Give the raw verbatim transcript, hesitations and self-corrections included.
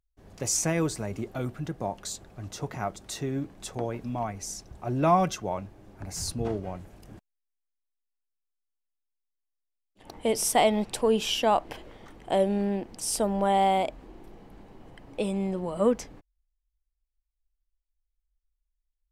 The sales lady opened a box and took out two toy mice, a large one and a small one. It's set in a toy shop um, somewhere in the world.